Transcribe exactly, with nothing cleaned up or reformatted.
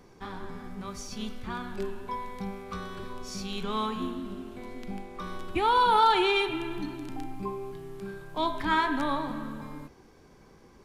白い病院丘の